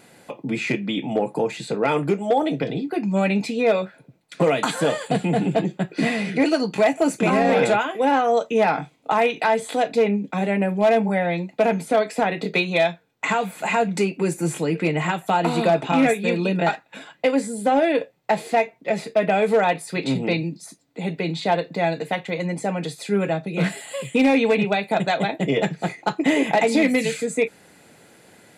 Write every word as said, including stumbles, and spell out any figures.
we should be more cautious around. Good morning, Penny. Good morning to you. All right, so you're a little breathless, Penny. Oh, well, yeah. I, I slept in. I don't know what I'm wearing, but I'm so excited to be here. How how deep was the sleep in? How far did you go past you know, the you, limit? Uh, it was as though a fact, a, an override switch mm-hmm. had been had been shut down at the factory, and then someone just threw it up again. You know, you when you wake up that way. Yeah. At two minutes to six.